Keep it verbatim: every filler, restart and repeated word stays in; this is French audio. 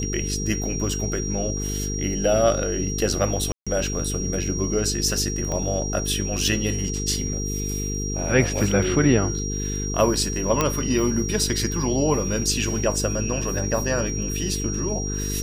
il se décompose complètement et là euh, il casse vraiment son image, quoi, son image de beau gosse, et ça c'était vraiment absolument génialissime. Euh, ouais, c'était de la folie, hein. Ah ouais, c'était vraiment la folie. Et le pire, c'est que c'est toujours drôle. Même si je regarde ça maintenant, j'en ai regardé un avec mon fils l'autre jour.